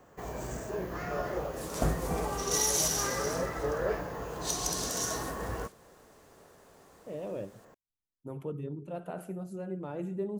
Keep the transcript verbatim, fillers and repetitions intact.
É, ué. Não podemos tratar assim nossos animais e denunciar